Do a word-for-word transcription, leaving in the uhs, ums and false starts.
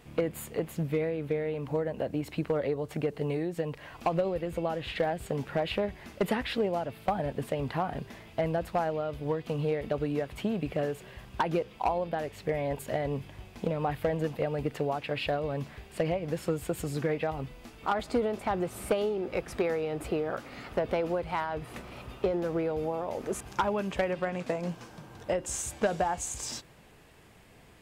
It's, it's very, very important that these people are able to get the news, and although it is a lot of stress and pressure, it's actually a lot of fun at the same time. And that's why I love working here at W F T, because I get all of that experience, and you know, my friends and family get to watch our show and say, hey, this was, this was a great job. Our students have the same experience here that they would have in the real world. I wouldn't trade it for anything. It's the best